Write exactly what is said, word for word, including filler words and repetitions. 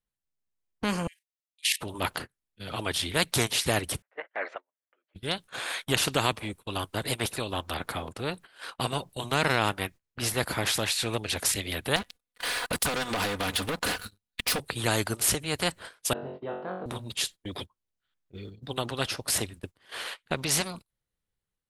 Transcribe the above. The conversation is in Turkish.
Hı hı. İş bulmak e, amacıyla gençler gitti her zaman gibi. Yaşı daha büyük olanlar, emekli olanlar kaldı. Ama ona rağmen bizle karşılaştırılamayacak seviyede tarım ve hayvancılık çok yaygın seviyede. Zaten bunun için uygun. E, Buna buna çok sevindim. Ya bizim